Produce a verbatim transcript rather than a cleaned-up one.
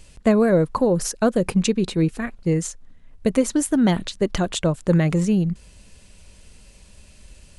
There were, of course, other contributory factors, but this was the match that touched off the magazine.